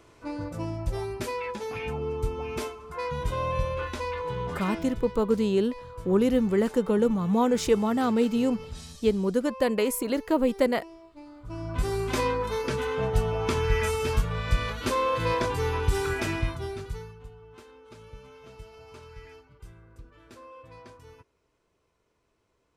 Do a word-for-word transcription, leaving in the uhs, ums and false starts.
காத்திருப்பு பகுதியில் ஒளிரும் விளக்குகளும் அமானுஷ்யமான அமைதியும் என் முதுகுத்தண்டை சிலிர்க்க வைத்தன.